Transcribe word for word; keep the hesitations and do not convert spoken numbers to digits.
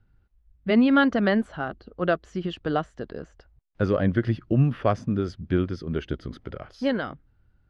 Wenn jemand Demenz hat oder psychisch belastet ist. Also ein wirklich umfassendes Bild des Unterstützungsbedarfs. Genau.